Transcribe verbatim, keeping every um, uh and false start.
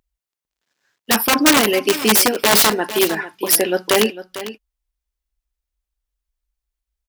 La forma del edificio es llamativa, pues el hotel